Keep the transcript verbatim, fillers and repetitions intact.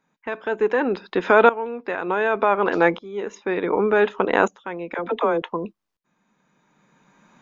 Herr Präsident! Die Förderung der erneuerbaren Energie ist für die Umwelt von erstrangiger Bedeutung.